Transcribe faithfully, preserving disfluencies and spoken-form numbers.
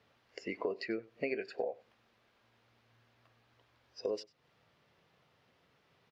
is equal to negative twelve. So let's